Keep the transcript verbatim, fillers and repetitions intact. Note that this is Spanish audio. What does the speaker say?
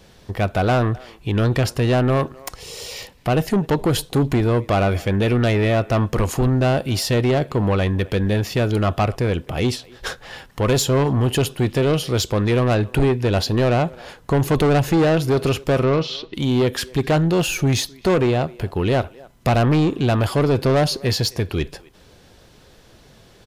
en catalán y no en castellano parece un poco estúpido para defender una idea tan profunda y seria como la independencia de una parte del país. Por eso, muchos tuiteros respondieron al tuit de la señora con fotografías de otros perros y explicando su historia peculiar. Para mí, la mejor de todas es este tuit.